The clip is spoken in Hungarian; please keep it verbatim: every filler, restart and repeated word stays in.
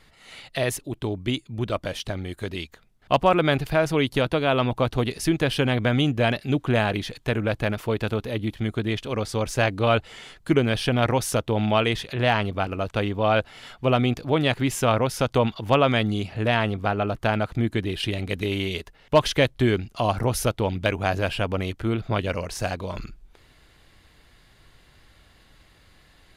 Ez utóbbi Budapesten működik. A parlament felszólítja a tagállamokat, hogy szüntessenek be minden nukleáris területen folytatott együttműködést Oroszországgal, különösen a Rosszatommal és leányvállalataival, valamint vonják vissza a Rosszatom valamennyi leányvállalatának működési engedélyét. Paks kettő a Rosszatom beruházásában épül Magyarországon.